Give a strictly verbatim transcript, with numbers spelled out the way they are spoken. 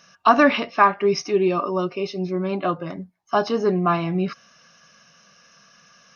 Other Hit Factory studio locations remained open, such as in Miami,